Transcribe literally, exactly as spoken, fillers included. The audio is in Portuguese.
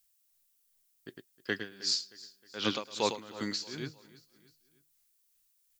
O que é que é isso? É juntar pessoal que não é conhecido?